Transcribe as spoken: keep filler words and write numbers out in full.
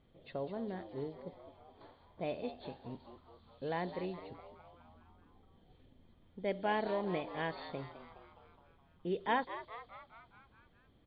Giovanna ug teche ladrillo de barro me hace y hace